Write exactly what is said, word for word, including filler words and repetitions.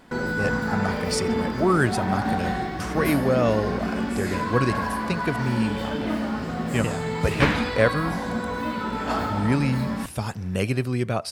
that I'm not going to say the right words. I'm not going to pray well. Uh, they're gonna, what are they going to think of me? You know. Yeah. But have you ever really thought negatively about